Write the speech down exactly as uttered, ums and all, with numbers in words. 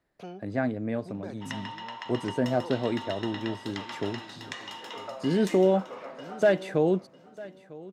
很像也没有什么意义。我只剩下最后一条路，就是求职。只是说，在求在求